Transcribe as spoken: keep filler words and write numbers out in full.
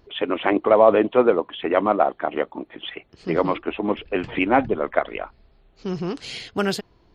se nos ha enclavado dentro de lo que se llama la Alcarria conquense. Uh-huh. Digamos que somos el final de la Alcarria. Uh-huh. Bueno,